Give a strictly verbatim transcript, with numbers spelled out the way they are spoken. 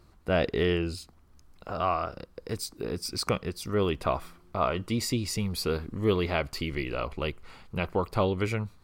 that is, uh, it's it's it's going it's really tough. Uh, D C seems to really have T V though, like network television.